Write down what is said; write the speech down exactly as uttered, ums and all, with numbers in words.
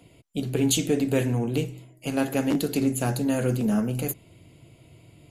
Il principio di Bernoulli è largamente utilizzato in aerodinamica e fisica.